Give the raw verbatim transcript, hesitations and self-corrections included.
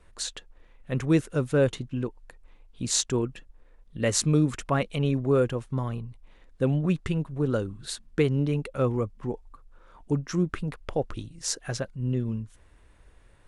and with averted look he stood, less moved by any word of mine than weeping willows bending o'er a brook, or drooping poppies as at noon.